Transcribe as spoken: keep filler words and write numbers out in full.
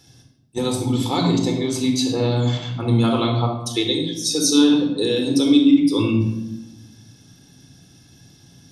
Ja, das ist 'ne gute Frage. Ich denke, das liegt, äh, an dem jahrelang harten Training, das jetzt, äh, äh, hinter mir liegt und